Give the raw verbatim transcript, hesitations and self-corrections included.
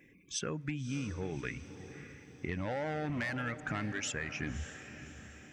So be ye holy in all manner of conversation,